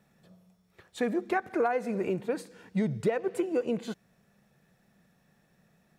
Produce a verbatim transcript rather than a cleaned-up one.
So if you're capitalizing the interest, you're debiting your interest